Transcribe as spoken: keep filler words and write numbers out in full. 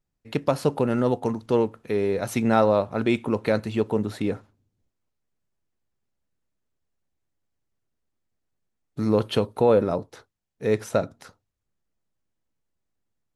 ¿Qué pasó con el nuevo conductor eh, asignado a- al vehículo que antes yo conducía? Lo chocó el auto. Exacto.